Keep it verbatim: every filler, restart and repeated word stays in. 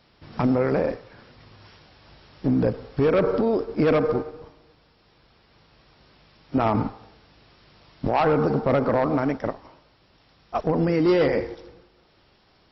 அன்பர்களே, இந்த பிறப்பு இறப்பு, நாம் வாழறதுக்கு பிறக்கிறோம்னு நினைக்கிறோம். உண்மையிலேயே